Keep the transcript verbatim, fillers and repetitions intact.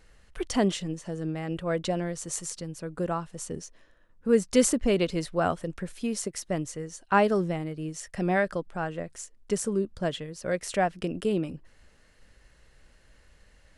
Pretensions has a man to our generous assistance or good offices, who has dissipated his wealth in profuse expenses, idle vanities, chimerical projects, dissolute pleasures, or extravagant gaming.